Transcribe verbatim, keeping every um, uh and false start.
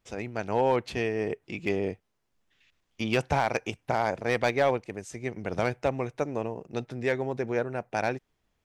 esa misma noche y que y yo estaba, re- estaba re paqueado porque pensé que en verdad me estaban molestando, ¿no? No entendía cómo te podía dar una parálisis